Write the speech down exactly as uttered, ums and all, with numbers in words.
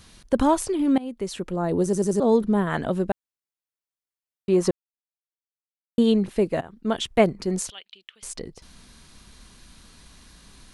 The person who made this reply was an old man of about years of lean figure, much bent and slightly twisted.